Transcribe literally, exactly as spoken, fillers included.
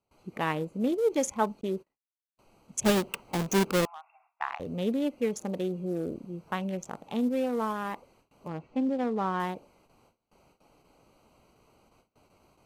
you guys, maybe just helped you take a deeper look inside. Maybe if you're somebody who you find yourself angry a lot or offended a lot,